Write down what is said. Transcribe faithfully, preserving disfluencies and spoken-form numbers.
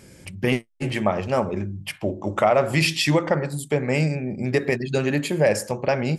Bem demais. Não, ele, tipo, o cara vestiu a camisa do Superman independente de onde ele estivesse. Então, pra mim,